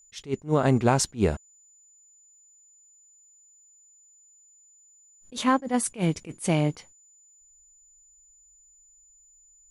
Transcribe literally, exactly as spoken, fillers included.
Steht nur ein Glas Bier. Ich habe das Geld gezählt.